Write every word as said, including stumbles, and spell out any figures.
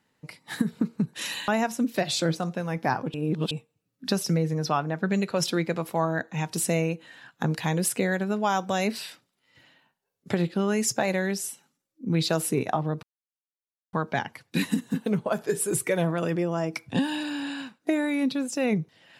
I have some fish or something like that, which would be just amazing as well. I've never been to Costa Rica before. I have to say I'm kind of scared of the wildlife, particularly spiders. We shall see. I'll report back on what this is going to really be like. Very interesting.